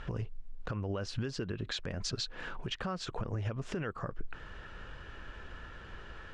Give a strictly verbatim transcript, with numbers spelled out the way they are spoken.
come the less visited expanses, which consequently have a thinner carpet.